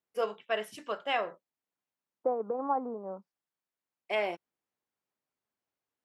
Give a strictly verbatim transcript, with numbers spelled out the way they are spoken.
ovo que parece tipo hotel? Sei, bem molinho. É.